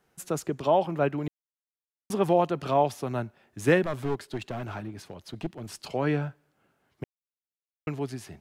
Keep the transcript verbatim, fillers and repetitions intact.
das gebrauchen, weil du nicht unsere Worte brauchst, sondern selber wirkst durch dein heiliges Wort. So gib uns Treue, wo sie sind.